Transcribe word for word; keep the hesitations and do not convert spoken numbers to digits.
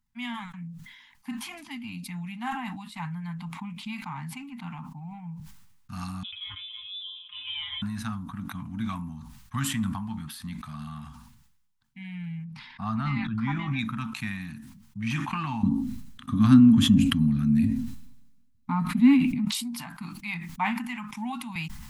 그 팀들이 이제 우리나라에 오지 않는 한 또 볼 기회가 안 생기더라고. 아, 이상 그러니까 우리가 뭐 볼 수 있는 방법이 없으니까. 음. 아, 나는 또 뉴욕이 그렇게 뮤지컬로 그거 한 곳인 줄도 몰랐네. 아, 그래? 진짜 그게 말 그대로 브로드웨이